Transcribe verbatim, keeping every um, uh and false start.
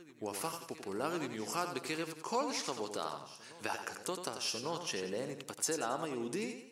הוא הפך פופולרי במיוחד בקרב כל שכבות העם, והכתות השונות שאליהן התפצל העם היהודי